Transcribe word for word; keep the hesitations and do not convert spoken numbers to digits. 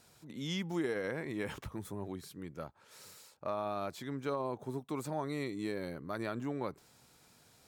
이 부에 예, 방송하고 있습니다. 아, 지금 저 고속도로 상황이 예, 많이 안 좋은 것 같아요.